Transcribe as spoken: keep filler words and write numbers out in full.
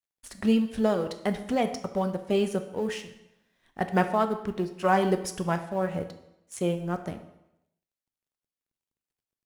gleam flowed and fled upon the face of ocean, and my father put his dry lips to my forehead, saying nothing.